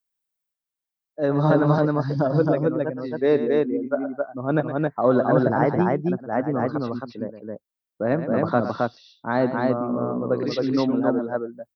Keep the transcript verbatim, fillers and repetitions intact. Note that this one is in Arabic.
آآ ما هو أنا ما أنا ما أنا هاقول لك أنا ما خدتش بالي، قولي لي بقى، ما هو أنا هاقول لك، أنا في العادي أنا في العادي ما باخافش من الكلاب، فاهم؟ ما باخافش عادي ما ما باجريش منهم الهبل الهبل ده.